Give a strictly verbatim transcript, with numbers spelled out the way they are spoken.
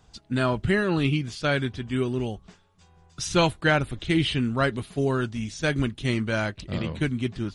Now, apparently he decided to do a little self-gratification right before the segment came back, and Uh-oh. he couldn't get to his